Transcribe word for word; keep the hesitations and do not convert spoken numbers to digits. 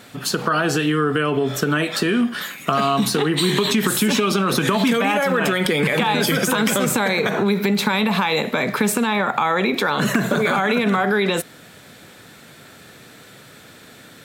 Surprised that you were available tonight too. Um, so we, we booked you for two shows in a row. So don't be Cody bad. And I were drinking. And Guys, I'm so sorry. We've been trying to hide it, but Chris and I are already drunk. We already had margaritas.